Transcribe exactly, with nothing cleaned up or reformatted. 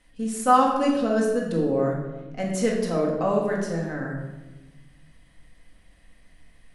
He softly closed the door and tiptoed over to her.